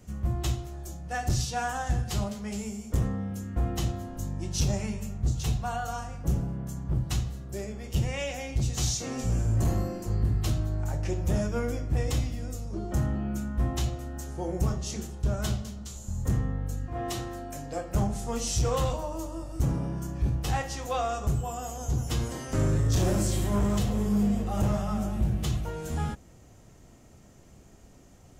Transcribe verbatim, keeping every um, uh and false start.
that shines on me. You changed my life, baby, can't you see? I could never repay you for what you've done, and I know for sure that you are the one. Just for who you are.